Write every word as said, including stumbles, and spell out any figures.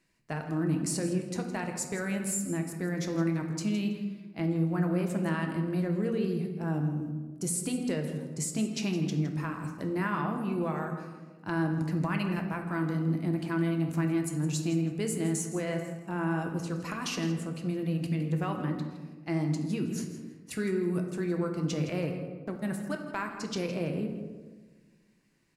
that learning. So you took that experience and that experiential learning opportunity, and you went away from that and made a really um, distinctive, distinct change in your path. And now you are um, combining that background in, in accounting and finance and understanding of business with, uh, with your passion for community and community development and youth through, through your work in J A. So we're going to flip back to J A.